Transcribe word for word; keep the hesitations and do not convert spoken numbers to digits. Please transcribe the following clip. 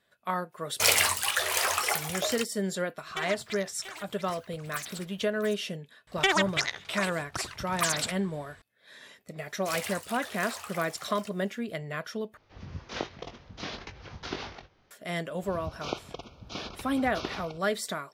are gross motor. Senior citizens are at the highest risk of developing macular degeneration, glaucoma, cataracts, dry eye, and more. The Natural Eye Care Podcast provides complimentary and natural approach and overall health. Find out how lifestyle,